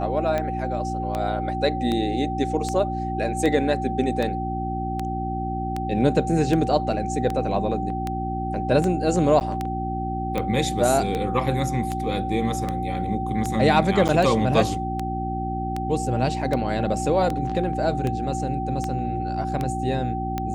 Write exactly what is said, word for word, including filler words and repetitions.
ولا يعمل حاجه اصلا، هو محتاج يدي فرصه الانسجه انها تتبني تاني. ان انت بتنزل جيم بتقطع الانسجه بتاعت العضلات دي، فانت لازم لازم راحه. طب ماشي، بس ف... الراحه دي مثلا المفروض تبقى قد ايه مثلا؟ يعني ممكن مثلا هي على فكره ملهاش ملهاش بص ملهاش حاجه معينه، بس هو بنتكلم في افريج مثلا انت مثلا خمس ايام